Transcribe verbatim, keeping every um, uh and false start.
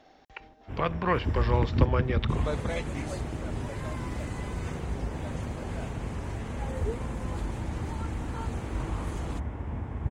Подбрось, пожалуйста, монетку.